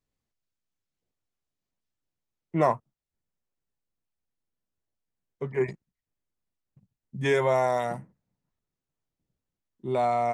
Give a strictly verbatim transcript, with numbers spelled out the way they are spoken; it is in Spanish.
No, ok. Lleva